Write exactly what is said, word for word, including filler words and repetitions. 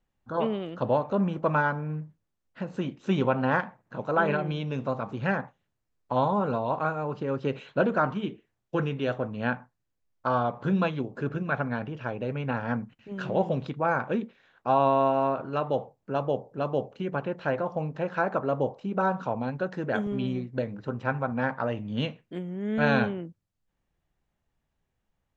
ก็อืมเขาบอกว่าก็มีประมาณสี่สี่วันนะเขาก็ไล่อืมแล้วมีหนึ่งสองสามสี่ห้าอ๋อเหรออ่าอ่าโอเคโอเคแล้วด้วยการที่คนอินเดียคนเนี้ยอ่าเพิ่งมาอยู่คือเพิ่งมาทำงานที่ไทยได้ไม่นานอืเขาก็คงคิดมว่าเอ้ยเอ่อระบบระบบระบบที่ประเทศไทยก็คงคล้ายๆกับระบบที่บ้านเขามันก็คือแบอืบมีมแบ่งชนชั้นวรรณะอะไรอย่างนี้อือ่าม